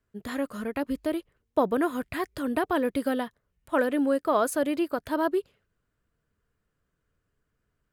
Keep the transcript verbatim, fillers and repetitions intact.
ଅନ୍ଧାର ଘରଟା ଭିତରେ ପବନ ହଠାତ୍ ଥଣ୍ଡା ପାଲଟିଗଲା, ଫଳରେ ମୁଁ ଏକ ଅଶରୀରୀ କଥା ଭାବି